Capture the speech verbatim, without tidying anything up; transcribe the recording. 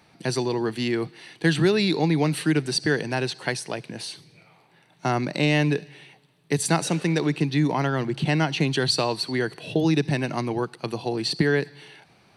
as a little review, there's really only one fruit of the Spirit, and that is Christ-likeness. Um, and it's not something that we can do on our own. We cannot change ourselves. We are wholly dependent on the work of the Holy Spirit.